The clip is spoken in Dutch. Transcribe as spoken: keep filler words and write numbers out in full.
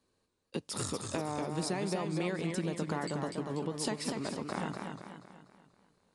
Het ge- uh, we zijn wel meer intiem met elkaar dan dat we bijvoorbeeld seks hebben met elkaar.